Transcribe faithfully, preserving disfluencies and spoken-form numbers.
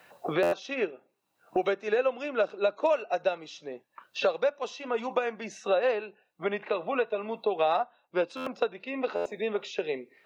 והשיר, ובית הלל אומרים לכל אדם משנה, שהרבה פושעים היו בהם בישראל ונתקרבו לתלמוד תורה ויצאו עם צדיקים וחסידים וכשרים.